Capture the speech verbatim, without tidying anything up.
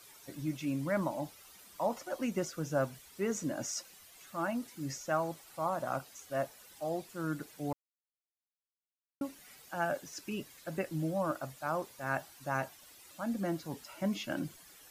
Eugene Rimmel. Ultimately, this was a business trying to sell products that altered or uh, speak a bit more about that, that fundamental tension